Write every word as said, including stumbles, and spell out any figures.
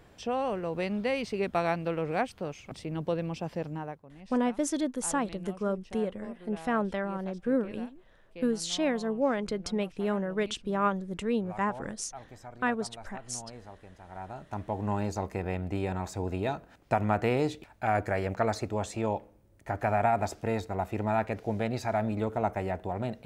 Eso lo vende y sigue pagando los gastos, si no podemos hacer nada con eso. When I visited the site of the Globe Theatre and found thereon a brewery, whose shares are warranted to make the owner rich beyond the dream of avarice, I was depressed. Tampoc no és el que vam dir en el seu dia. Tanmateix, eh, creiem que la situació que quedarà després de la firma d'aquest conveni serà millor que la que hi ha actualment.